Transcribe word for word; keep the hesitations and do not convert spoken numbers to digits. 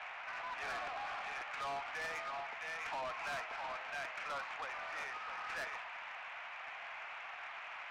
Yeah, yeah. Long day, long day, hard night, hard night, blood, sweat, tears, seconds.